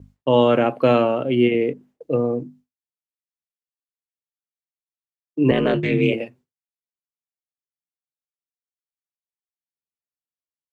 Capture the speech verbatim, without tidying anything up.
और आपका ये अ नैना देवी है।